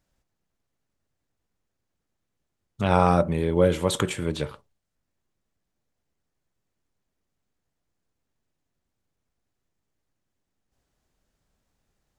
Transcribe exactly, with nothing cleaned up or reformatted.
Ah, mais ouais, je vois ce que tu veux dire.